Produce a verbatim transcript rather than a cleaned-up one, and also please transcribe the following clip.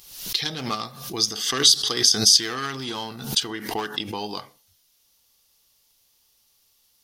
Kenema was the first place in Sierra Leone to report Ebola.